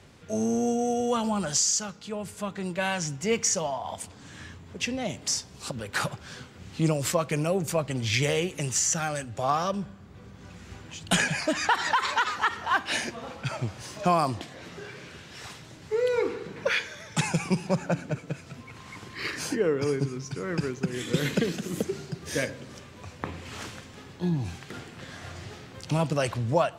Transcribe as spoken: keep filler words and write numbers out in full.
Ooh, I want to suck your fucking guys' dicks off. What's your names? I'm like, oh, you don't fucking know fucking Jay and Silent Bob? um. You got really into the story for a second there. Okay. Ooh. And I'll be like, what?